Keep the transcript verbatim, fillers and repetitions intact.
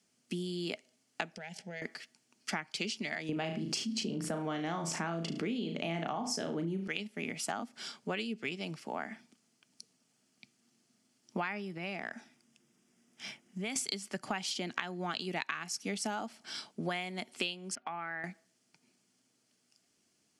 be a breathwork practitioner. You might be teaching someone else how to breathe. And also, when you breathe for yourself, what are you breathing for? Why are you there? This is the question I want you to ask yourself when things are